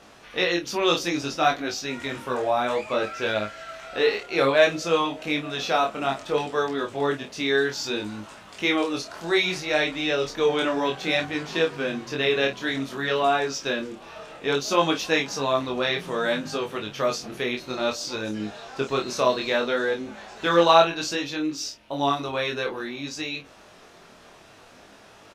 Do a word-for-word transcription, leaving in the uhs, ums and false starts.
it's one of those things that's not going to sink in for a while, but uh, it, you know, Enzo came to the shop in October. We were bored to tears and came up with this crazy idea, let's go win a world championship, and today that dream's realized. And you know, so much thanks along the way for Enzo for the trust and faith in us and to put this all together. And there were a lot of decisions along the way that were easy.